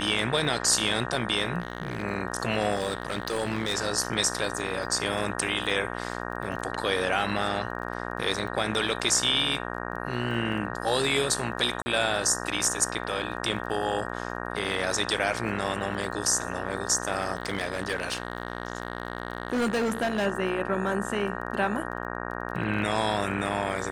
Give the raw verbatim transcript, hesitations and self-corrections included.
Bien, bueno, acción también, mm, como de pronto esas mezclas de acción, thriller, un poco de drama, de vez en cuando. Lo que sí mm, odio son películas tristes que todo el tiempo eh, hace llorar. No, no me gusta, no me gusta que me hagan llorar. ¿No te gustan las de romance, drama? No, no,